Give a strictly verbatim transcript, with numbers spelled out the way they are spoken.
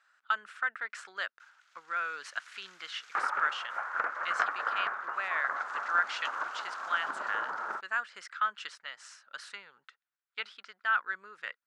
On Frederick's lip arose a fiendish expression as he became aware of the direction which his glance had, without his consciousness, assumed. Yet he did not remove it.